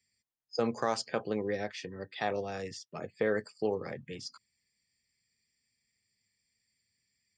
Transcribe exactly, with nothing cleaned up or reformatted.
Some cross-coupling reactions are catalyzed by ferric fluoride-based compounds.